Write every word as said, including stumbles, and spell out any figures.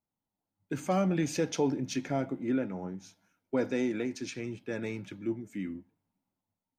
The family settled in Chicago, Illinois, where they later changed their name to Bloomfield.